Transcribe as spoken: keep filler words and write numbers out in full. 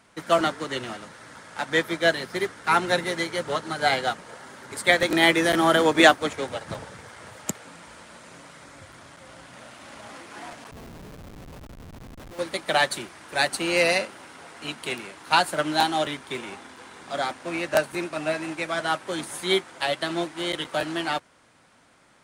Discount आपको देने वाला हूँ, आप बेफिक्र है, सिर्फ काम करके देखिए, बहुत मज़ा आएगा आपको। इसके बाद एक नया डिज़ाइन और है, वो भी आपको शो करता हूँ। बोलते कराची, कराची ये है ईद के लिए, ख़ास रमज़ान और ईद के लिए। और आपको ये दस दिन पंद्रह दिन के बाद आपको इसी आइटमों की रिक्वायरमेंट आप